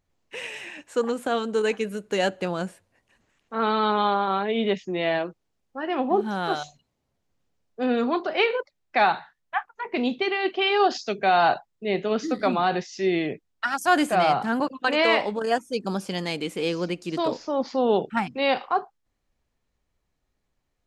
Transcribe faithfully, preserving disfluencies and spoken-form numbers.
そのサウンドだけずっとやってます。ああ、いいですね。まあでも本当、はうん、本当英語とか、なんとなく似てる形容詞とか、ね、動詞い。うんうん。とかもあるし、あ、そうですね。単か、語が割とね、覚えやすいかもしれないです。英語できると。そうそうそはい。う。ね、あ